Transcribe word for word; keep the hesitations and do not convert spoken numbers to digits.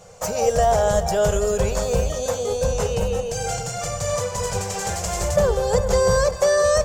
थिला जरूरी